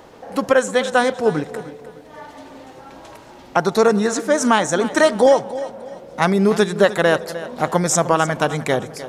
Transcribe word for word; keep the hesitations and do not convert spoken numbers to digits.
do presidente da República. A doutora Nise fez mais, ela entregou a minuta de decreto à Comissão Parlamentar de Inquérito.